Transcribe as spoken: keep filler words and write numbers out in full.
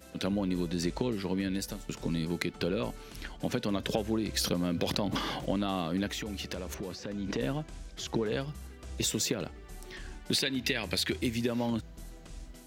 notamment au niveau des écoles. Je reviens un instant sur ce qu'on a évoqué tout à l'heure. En fait, on a trois volets extrêmement importants. On a une action qui est à la fois sanitaire, scolaire et sociale. Le sanitaire, parce que évidemment,